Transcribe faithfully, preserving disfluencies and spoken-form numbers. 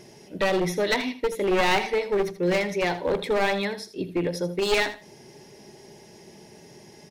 Realizó las especialidades de Jurisprudencia ocho años y Filosofía